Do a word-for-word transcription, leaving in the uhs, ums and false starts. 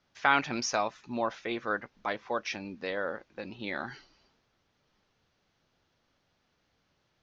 found himself more favoured by fortune there than here.